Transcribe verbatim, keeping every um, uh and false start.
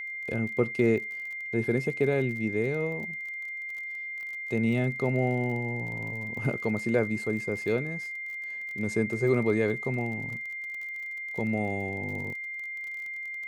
Ah, porque la diferencia es que era el video, tenían como, como así las visualizaciones, y no sé, entonces uno podía ver como, como